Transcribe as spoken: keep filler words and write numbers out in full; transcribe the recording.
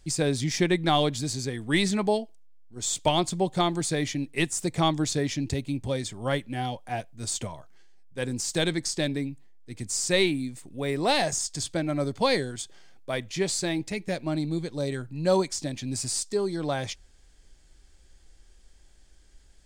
He says, you should acknowledge this is a reasonable, responsible conversation. It's the conversation taking place right now at the Star. That instead of extending, they could save way less to spend on other players by just saying, take that money, move it later, no extension. This is still your last